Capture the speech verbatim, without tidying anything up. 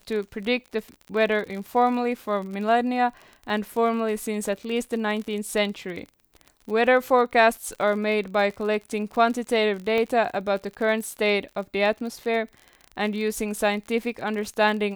to predict the weather informally for millennia and formally since at least the nineteenth century. Weather forecasts are made by collecting quantitative data about the current state of the atmosphere and using scientific understanding